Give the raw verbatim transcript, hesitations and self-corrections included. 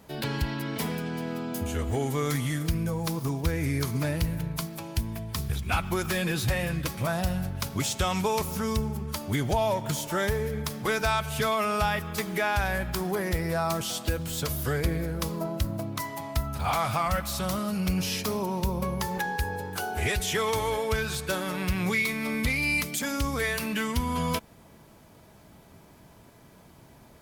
Jehovah, you know the way of man. It's not within his hand to plan. We stumble through, we walk astray. Without your light to guide the way, our steps are frail, our hearts unsure. It's your wisdom we need to endure.